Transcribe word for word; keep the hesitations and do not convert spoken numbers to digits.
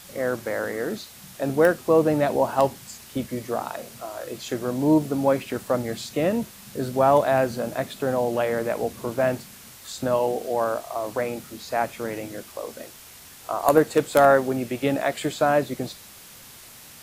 air barriers, and wear clothing that will help keep you dry. Uh, it should remove the moisture from your skin, as well as an external layer that will prevent snow or uh, rain from saturating your clothing. Uh, other tips are, when you begin exercise, you can